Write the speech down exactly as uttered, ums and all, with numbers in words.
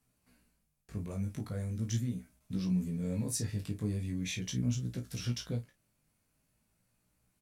Problemy pukają do drzwi. Dużo mówimy o emocjach, jakie pojawiły się, czyli może by tak troszeczkę